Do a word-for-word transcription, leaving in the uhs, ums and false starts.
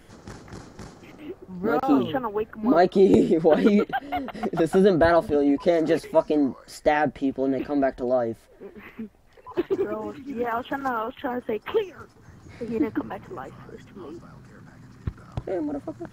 Bro, Mikey, I'm trying to wake him up. Mikey, why you? This isn't Battlefield. You can't just fucking stab people and they come back to life. Bro, yeah, I was trying to, I was trying to say clear, but he didn't come back to life. It's too late. Hey, motherfucker.